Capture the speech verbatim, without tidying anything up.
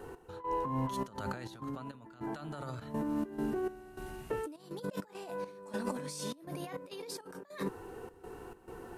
きっと高い食パンでも買ったんだろう。ねえ見てこれ、この頃 シーエム でやっている食パン。